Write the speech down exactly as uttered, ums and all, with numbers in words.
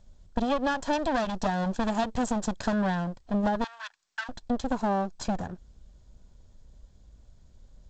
But he had not time to write it down, for the head peasants had come round, and Levin went out into the hole to them.